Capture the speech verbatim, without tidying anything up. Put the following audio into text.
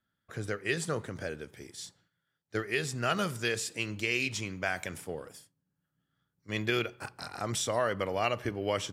because there is no competitive piece. There is none of this engaging back and forth. I mean, dude, I, I'm sorry, but a lot of people watch